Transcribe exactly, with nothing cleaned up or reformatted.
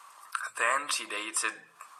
Then she dated